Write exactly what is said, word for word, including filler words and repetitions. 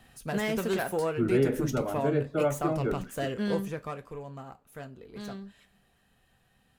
som helst. Nej, utan vi får det först kvar x antal platser mm. och försöka ha det corona-friendly liksom. Mm.